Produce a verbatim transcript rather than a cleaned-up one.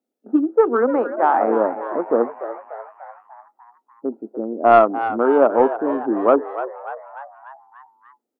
He's the roommate guy. Oh, yeah. Okay. Interesting. Um, Maria Olsen, who was